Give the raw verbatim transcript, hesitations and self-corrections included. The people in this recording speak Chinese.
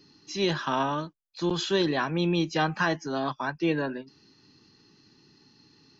继和诛遂良秘密将太子和皇帝的灵柩